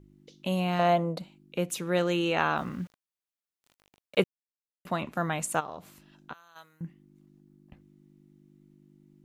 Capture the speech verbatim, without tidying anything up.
and it's really um, it's a point for myself. Um,